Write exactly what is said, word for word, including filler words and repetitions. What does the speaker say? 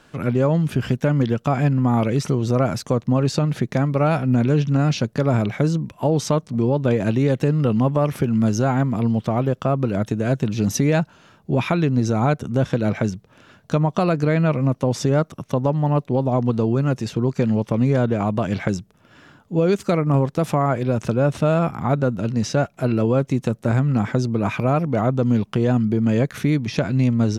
اليوم في ختام لقاء مع رئيس الوزراء سكوت موريسون في كامبرا أن لجنة شكلها الحزب أوصت بوضع آلية للنظر في المزاعم المتعلقة بالاعتداءات الجنسية وحل النزاعات داخل الحزب. كما قال جرينر أن التوصيات تضمنت وضع مدونة سلوك وطنية لأعضاء الحزب. ويذكر أنه ارتفع إلى ثلاثة عدد النساء اللواتي تتهمن حزب الأحرار بعدم القيام بما يكفي بشأن